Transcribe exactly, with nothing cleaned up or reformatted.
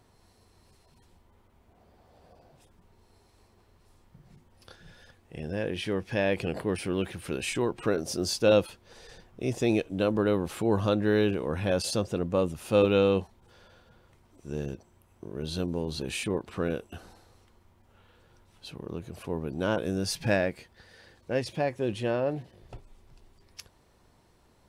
And that is your pack. And of course, we're looking for the short prints and stuff. Anything numbered over four hundred or has something above the photo that resembles a short print. So we're looking for, but not in this pack. Nice pack though, John.